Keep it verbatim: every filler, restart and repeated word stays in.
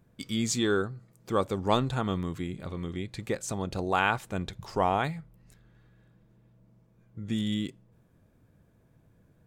easier throughout the runtime of a movie of a movie to get someone to laugh than to cry. The